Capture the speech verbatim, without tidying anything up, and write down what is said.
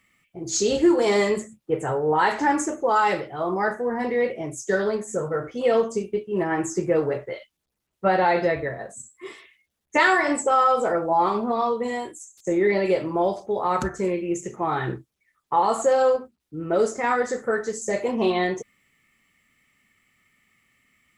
And she who wins gets a lifetime supply of L M R four hundred and sterling silver P L two fifty-nines to go with it. But I digress. Tower installs are long haul events, so you're going to get multiple opportunities to climb. Also, most towers are purchased secondhand.